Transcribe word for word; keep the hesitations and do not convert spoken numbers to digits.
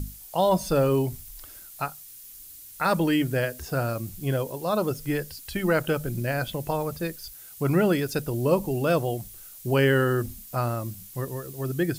also, I, I believe that, um, you know, a lot of us get too wrapped up in national politics when really it's at the local level where, um, where, where, where the biggest